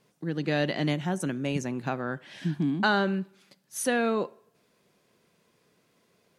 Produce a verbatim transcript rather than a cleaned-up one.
really good, and it has an amazing cover. Mm-hmm. Um, so